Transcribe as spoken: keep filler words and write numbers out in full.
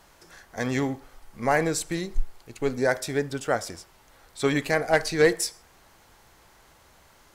and you minus P, it will deactivate the traces. So you can activate